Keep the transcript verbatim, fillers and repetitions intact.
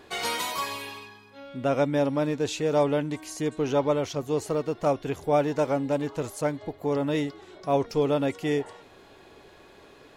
دغه مېرمنې د شعر او لنډې کیسې په ژبه له ښځو سره د تاوتریخوالي د غندنې ترڅنګ په کورنۍ او ټولنه کې